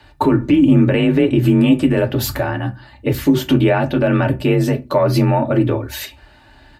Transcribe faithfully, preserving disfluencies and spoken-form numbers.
Colpì in breve i vigneti della Toscana e fu studiato dal marchese Cosimo Ridolfi.